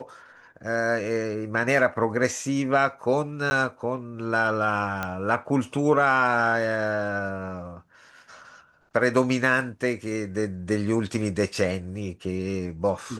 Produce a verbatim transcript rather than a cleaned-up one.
eh, in maniera progressiva con, con la, la- la cultura eh, predominante che de- degli ultimi decenni, che boh,